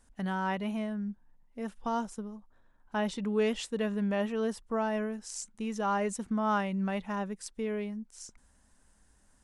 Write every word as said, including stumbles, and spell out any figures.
and I to him, if possible, I should wish that of the measureless Briareus these eyes of mine might have experience.